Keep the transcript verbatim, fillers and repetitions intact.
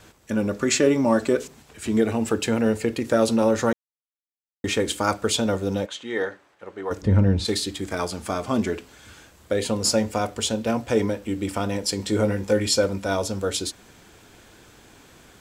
In an appreciating market, if you can get a home for two hundred fifty thousand dollars right now, it appreciates five percent over the next year, it'll be worth two hundred sixty-two thousand five hundred dollars. Based on the same five percent down payment, you'd be financing two hundred thirty-seven thousand dollars versus